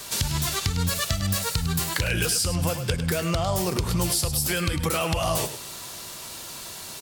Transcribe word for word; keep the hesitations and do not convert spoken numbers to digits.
Колесом водоканал рухнул в собственный провал.